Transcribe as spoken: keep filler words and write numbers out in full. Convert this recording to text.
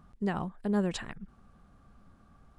No, another time.